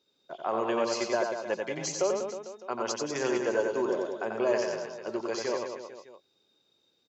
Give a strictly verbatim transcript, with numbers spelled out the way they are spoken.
a la Universitat de Princeton amb estudis de literatura anglesa, educació